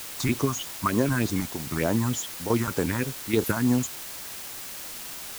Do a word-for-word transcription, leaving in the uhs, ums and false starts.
Chicos, mañana es mi cumpleaños, voy a tener diez años.